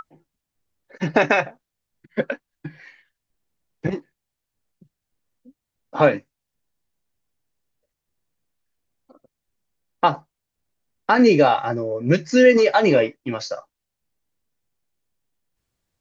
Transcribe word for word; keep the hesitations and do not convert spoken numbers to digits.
え、はい。あ、兄が、あの、むつ上に兄がいました。